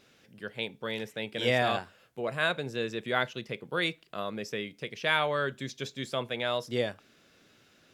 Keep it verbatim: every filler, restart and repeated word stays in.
your brain is thinking yeah. and stuff. But what happens is if you actually take a break, um, they say you take a shower, do just do something else. Yeah.